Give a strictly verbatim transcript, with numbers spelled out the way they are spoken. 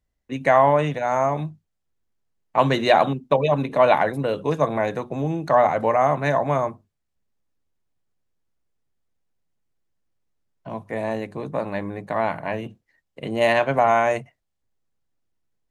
Đi coi được không? Ông bây giờ ông tôi với ông đi coi lại cũng được, cuối tuần này tôi cũng muốn coi lại bộ đó, ông thấy ổn không? Ok, vậy cuối tuần này mình đi coi lại. Vậy nha, bye bye.